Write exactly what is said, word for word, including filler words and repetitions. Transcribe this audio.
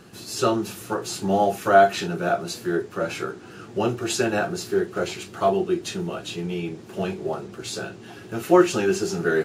some fr small fraction of atmospheric pressure. one percent atmospheric pressure is probably too much. You need zero point one percent. Unfortunately, this isn't very